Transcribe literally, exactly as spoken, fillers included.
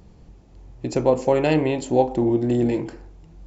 It's about forty nine minutes' Walk to Woodleigh LINK